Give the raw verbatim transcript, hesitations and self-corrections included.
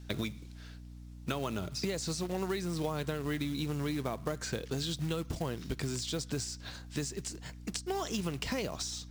Like we, no one knows. Yeah, so it's one of the reasons why I don't really even read about Brexit. There's just no point, because it's just this, this. It's it's not even chaos.